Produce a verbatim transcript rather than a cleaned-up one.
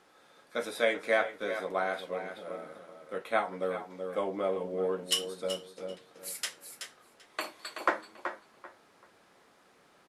That's the same cap as the last one. Uh, they're counting their, their gold medal awards and stuff. stuff.